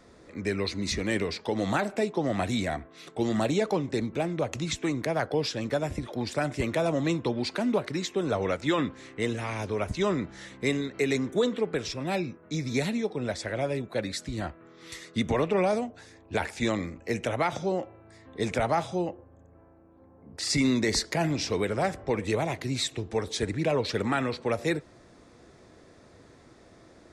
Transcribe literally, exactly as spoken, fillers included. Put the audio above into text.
de los misioneros, como Marta y como María, como María contemplando a Cristo en cada cosa, en cada circunstancia, en cada momento, buscando a Cristo en la oración, en la adoración, en el encuentro personal y diario con la Sagrada Eucaristía. Y por otro lado, la acción, el trabajo, el trabajo sin descanso, ¿verdad? Por llevar a Cristo, por servir a los hermanos, por hacer